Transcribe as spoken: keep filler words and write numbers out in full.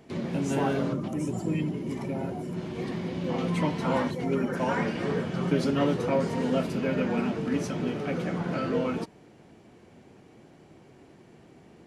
And then in between, we've got uh, Trump Tower is really tall. There's another tower to the left of there that went up recently. I can't, I don't know what it's